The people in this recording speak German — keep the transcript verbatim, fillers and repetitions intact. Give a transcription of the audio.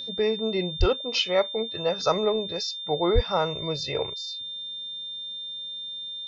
bilden den dritten Schwerpunkt in der Sammlung des Brøhan-Museums.